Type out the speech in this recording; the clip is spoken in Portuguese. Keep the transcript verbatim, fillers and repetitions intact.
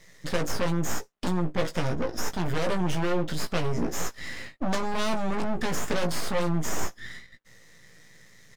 traduções importadas que vieram de outros países. Não há muitas traduções